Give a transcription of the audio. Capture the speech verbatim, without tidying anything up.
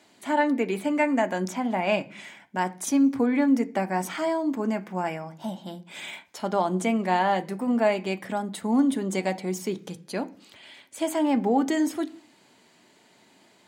사랑들이 생각나던 찰나에 마침 볼륨 듣다가 사연 보내보아요. 헤헤. 저도 언젠가 누군가에게 그런 좋은 존재가 될 수 있겠죠? 세상의 모든 소...